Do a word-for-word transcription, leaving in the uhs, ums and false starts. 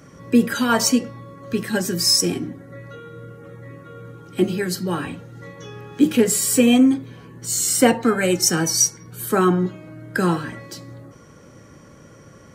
because he, because of sin. And here's why. Because sin separates us from God.